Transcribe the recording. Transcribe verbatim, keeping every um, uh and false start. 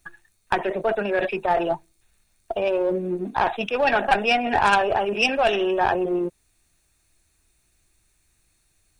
al presupuesto universitario. Eh, así que bueno, también adhiriendo al, al